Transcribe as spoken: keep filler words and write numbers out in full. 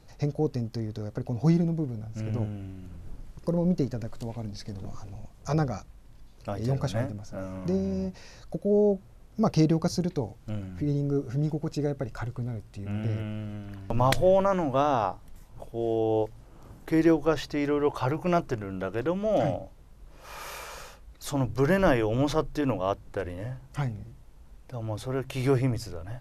変更点というとやっぱりこのホイールの部分なんですけど、これも見ていただくと分かるんですけど、あの穴がよんかしょ開いてます。でここをまあ軽量化するとフィーリング、踏み心地がやっぱり軽くなるっていうので、魔法なのがこう軽量化していろいろ軽くなってるんだけども、はい、そのぶれない重さっていうのがあったりね、はい、だからもうそれは企業秘密だね。